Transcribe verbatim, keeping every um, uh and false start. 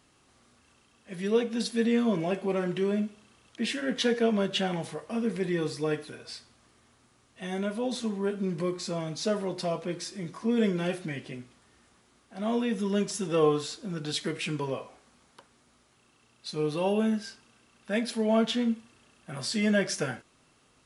If you like this video and like what I'm doing, be sure to check out my channel for other videos like this. And I've also written books on several topics, including knife making, and I'll leave the links to those in the description below. So as always, thanks for watching, and I'll see you next time.